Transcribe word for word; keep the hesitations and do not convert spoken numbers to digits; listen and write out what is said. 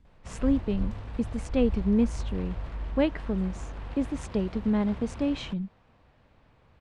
Sleeping is the state of mystery. Wakefulness is the state of manifestation.